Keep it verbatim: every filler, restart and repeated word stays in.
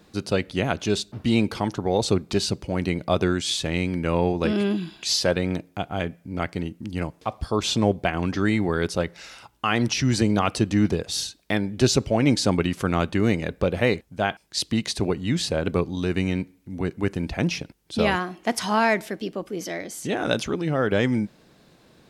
It's like, yeah, just being comfortable, also disappointing others, saying no, like mm. setting, I, I'm not going to, you know, a personal boundary where it's like, I'm choosing not to do this, and disappointing somebody for not doing it. But hey, that speaks to what you said about living in with, with intention. So, yeah, that's hard for people pleasers. Yeah, that's really hard. I even